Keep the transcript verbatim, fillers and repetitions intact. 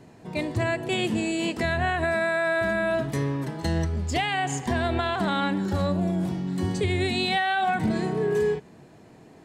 Kentucky girl, just come on home to your